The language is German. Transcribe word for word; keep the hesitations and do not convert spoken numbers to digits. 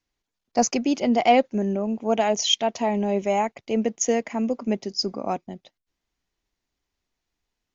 Das Gebiet in der Elbmündung wurde als Stadtteil Neuwerk dem Bezirk Hamburg-Mitte zugeordnet.